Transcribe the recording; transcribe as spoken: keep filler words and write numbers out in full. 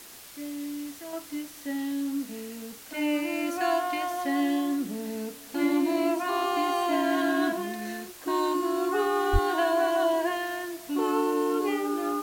Days of December, days of December, come around, come around, bloom in the